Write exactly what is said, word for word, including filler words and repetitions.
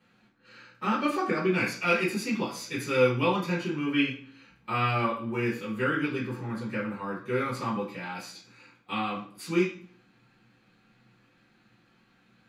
Uh, but fuck it, I'll be nice. Uh, it's a C plus. It's a well-intentioned movie uh, with a very good lead performance from Kevin Hart, good ensemble cast, um, sweet.